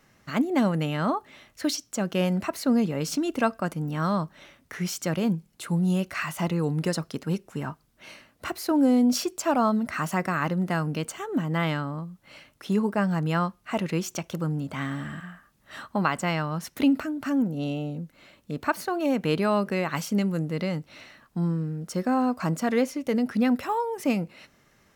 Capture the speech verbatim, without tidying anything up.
많이 나오네요. 소시적엔 팝송을 열심히 들었거든요. 그 시절엔 종이에 가사를 옮겨 적기도 했고요. 팝송은 시처럼 가사가 아름다운 게 참 많아요. 귀호강하며 하루를 시작해봅니다. 어, 맞아요. 스프링팡팡님. 이 팝송의 매력을 아시는 분들은 음, 제가 관찰을 했을 때는 그냥 평생